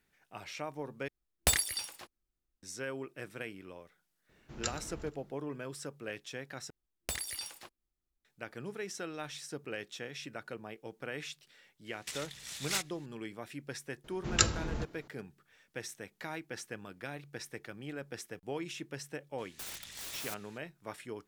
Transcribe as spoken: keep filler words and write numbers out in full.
Așa vorbește Dumnezeul evreilor. Lasă pe poporul meu să plece ca să... Dacă nu vrei să-l lași să plece și dacă îl mai oprești, iată, mâna Domnului va fi peste turmele tale de pe câmp, peste cai, peste măgari, peste cămile, peste boi și peste oi. Și anume, va fi o